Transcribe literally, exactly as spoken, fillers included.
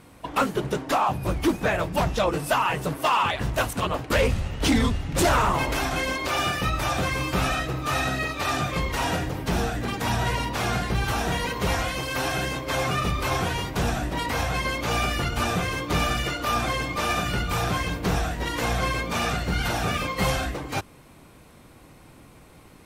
Under the cover, you better watch out, his eyes on fire. That's gonna break you down.